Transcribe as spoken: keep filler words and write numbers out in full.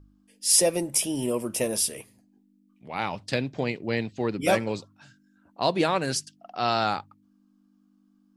seventeen over Tennessee. Wow, ten-point win for the yep. Bengals. I'll be honest, uh,